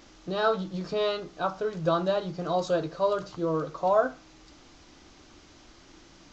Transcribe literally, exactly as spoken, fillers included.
Now you can, after you've done that, you can also add a color to your car.